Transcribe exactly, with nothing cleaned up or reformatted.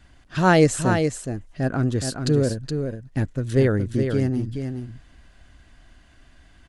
Hyacinth, Hyacinth had understood, had understood at the very, at the very beginning. beginning.